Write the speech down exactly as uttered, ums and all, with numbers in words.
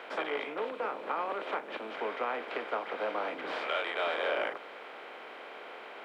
And there's no doubt our attractions will drive kids out of their minds. ninety-nine X.